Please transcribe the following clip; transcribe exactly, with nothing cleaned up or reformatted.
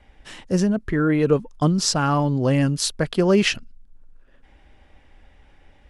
as in a period of unsound land speculation.